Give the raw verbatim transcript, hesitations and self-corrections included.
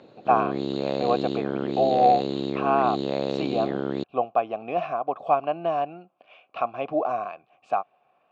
ต่างๆไม่ว่าจะเป็นวิดีโอภาพเสียงลงไปยังเนื้อหาบทความนั้นๆทำให้ผู้อ่าน